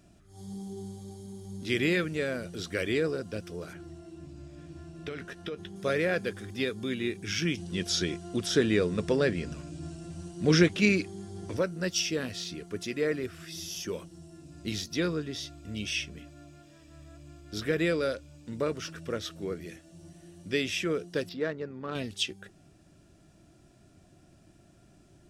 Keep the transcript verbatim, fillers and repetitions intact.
Деревня сгорела дотла. Только тот порядок, где были житницы, уцелел наполовину. Мужики в одночасье потеряли все и сделались нищими. Сгорела бабушка Прасковья, да еще Татьянин мальчик.